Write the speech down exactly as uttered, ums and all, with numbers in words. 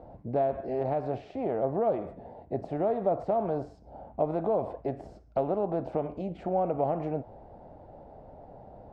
that it has a shear of roiv. It's roiv atzamis of the guf. It's a little bit from each one of a hundred.